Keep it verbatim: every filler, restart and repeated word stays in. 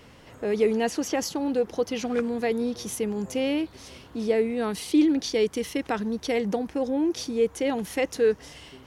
Il y a une association de Protégeons le Mont Vanille qui s'est montée. Il y a eu un film qui a été fait par Michael Damperon qui était en fait